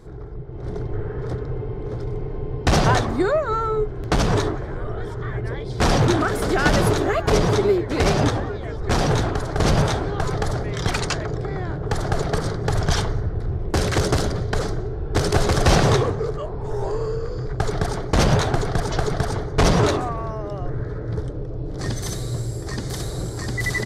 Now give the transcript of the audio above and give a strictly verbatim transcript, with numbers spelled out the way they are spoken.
Adieu! Du machst ja alles dreckig, Liebling.